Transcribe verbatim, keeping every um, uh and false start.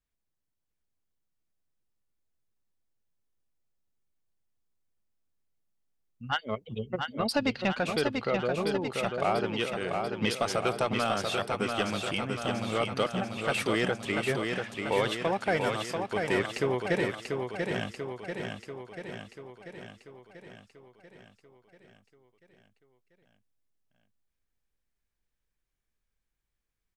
Ah, eu lembro. Não sabia que tinha cachoeira, porque eu adoro Chapada, me- eh, mês passado eu tava na Chapada Diamantina, então eu adoro cachoeira, trilha. Pode colocar aí na nossa roteiro que eu vou querer, que eu vou querer, que eu vou querer, que eu vou querer, que eu vou querer, que eu vou querer, que eu vou querer, que eu vou querer, que eu vou querer, que eu vou querer.